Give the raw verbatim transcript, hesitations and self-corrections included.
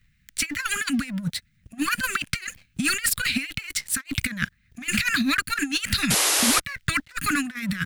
ᱪᱮᱫᱟᱜ ᱩᱱᱟᱹᱜ ᱵᱟᱹᱭ ᱵᱩᱡᱽ? ᱱᱚᱣᱟ ᱫᱚ ᱢᱤᱫᱴᱟᱝ ᱤᱭᱩᱱᱮᱥᱠᱳ ᱦᱮᱨᱤᱴᱮᱡ ᱥᱟᱭᱤᱴ ᱠᱟᱱᱟ, ᱢᱮᱱᱠᱷᱟᱱ ᱦᱚᱲ ᱠᱚ ᱱᱤᱛ ᱦᱚᱸ ᱜᱚᱴᱟ ᱴᱚᱴᱷᱟ ᱠᱚ ᱱᱚᱝᱨᱟᱭᱮᱫᱟ।